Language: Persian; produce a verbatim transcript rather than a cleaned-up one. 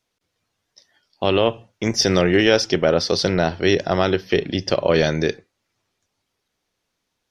حالا این سناریویی است که بر اساس نحوه عمل فعلی تا آینده